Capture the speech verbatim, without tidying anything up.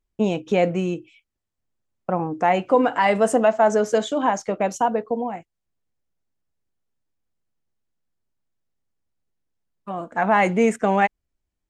que é de... Pronto, aí, como... aí você vai fazer o seu churrasco, que eu quero saber como é. Pronto, ah, vai, diz como é.